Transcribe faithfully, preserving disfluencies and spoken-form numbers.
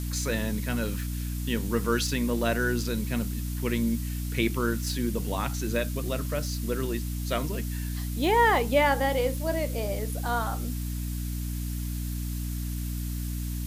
and kind of, you know, reversing the letters and kind of putting paper to the blocks. Is that what letterpress literally sounds like? Yeah, yeah, that is what it is. Um,